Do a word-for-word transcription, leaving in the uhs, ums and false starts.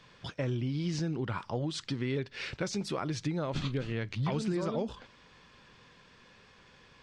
erlesen oder ausgewählt. Das sind so alles Dinge, auf die wir reagieren Auslese sollen. Auch?